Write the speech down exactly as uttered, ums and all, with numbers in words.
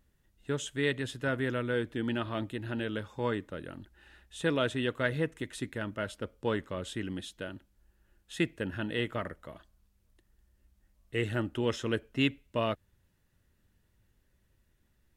Jos viet ja sitä vielä löytyy, minä hankin hänelle hoitajan, sellaisen, joka ei hetkeksikään päästä poikaa silmistään. Sitten hän ei karkaa. Eihän tuossa ole tippaa.